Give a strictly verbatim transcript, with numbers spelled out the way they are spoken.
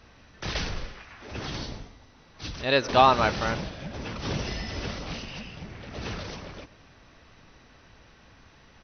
It is gone, my friend.